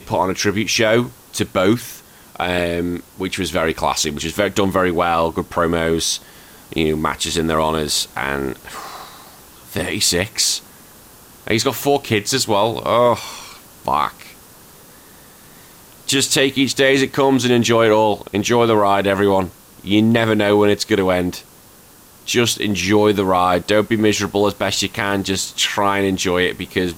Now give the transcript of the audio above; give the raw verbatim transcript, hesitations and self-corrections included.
put on a tribute show to both, um, which was very classy, which was very done very well. Good promos, you know, matches in their honours, and thirty-six. And he's got four kids as well. Oh, fuck. Just take each day as it comes and enjoy it all. Enjoy the ride, everyone. You never know when it's going to end. Just enjoy the ride. Don't be miserable as best you can. Just try and enjoy it, because